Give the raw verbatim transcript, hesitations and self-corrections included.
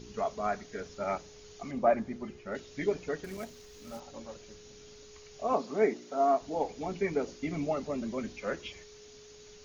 drop by because uh, I'm inviting people to church. Do you go to church anyway? No, I don't go to church. Oh, great. Uh, well, one thing that's even more important than going to church